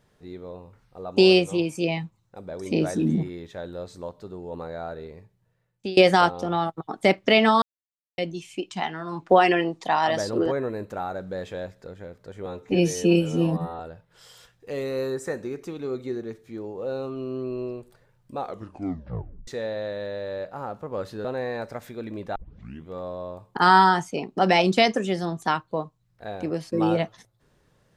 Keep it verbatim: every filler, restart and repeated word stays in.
tipo all'amore, Sì, no? sì, sì. Vabbè, quindi Sì, vai sì, sì. lì, c'hai lo slot tuo magari, Sì, ci esatto, sta. no, no, no. Se prenoti è difficile, cioè no, non puoi non entrare Vabbè, non puoi assolutamente. non entrare, beh, certo, certo, ci Sì, mancherebbe, sì, meno sì. male. E, senti, che ti volevo chiedere più? Ehm, ma c'è... Ah, a proposito, zone a traffico limitato, tipo... Ah, sì. Vabbè, in centro ci sono un sacco, ti Eh, posso ma dire.